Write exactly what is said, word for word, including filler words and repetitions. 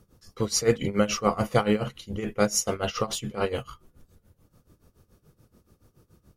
Possède une mâchoire inférieure qui dépasse sa mâchoire supérieure.